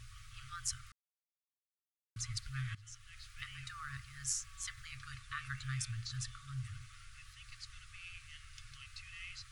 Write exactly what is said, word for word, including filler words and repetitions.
He wants a... His plan. And Medora is simply a good advertisement as a convent.